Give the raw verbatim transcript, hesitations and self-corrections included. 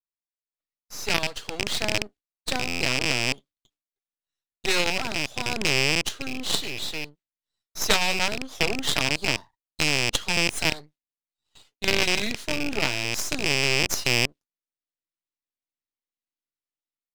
小重山张娘娘，柳暗花明春事深，小兰红芍药一抽簪，雨余风软送凝情。